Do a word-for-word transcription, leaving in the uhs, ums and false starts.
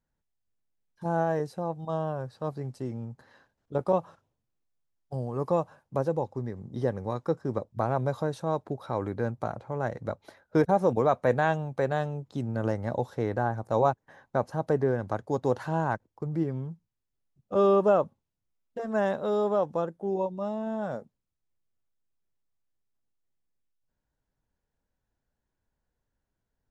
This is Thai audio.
ใช่ชอบมากชอบจริงๆแล้วก็โอ้แล้วก็บาสจะบอกคุณหมิวอีกอย่างหนึ่งว่าก็คือแบบบาสอะไม่ค่อยชอบภูเขาหรือเดินป่าเท่าไหร่แบบคือถ้าสมมติแบบไปนั่งไปนั่งกินอะไรเงี้ยโอเคได้ครับแต่ว่าแบบถ้าไปเดินอะบาสกลัวตัวทากคุณบิ๋มเออแบบใช่ไหมเออแบบบาสกลัวมาก